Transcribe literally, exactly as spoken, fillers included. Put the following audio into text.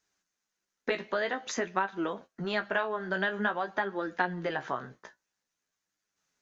Per poder observar-lo, n'hi ha prou amb donar una volta al voltant de la font.